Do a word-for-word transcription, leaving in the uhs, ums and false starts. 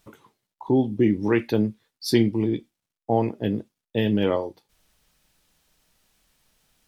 could be written simply on an emerald.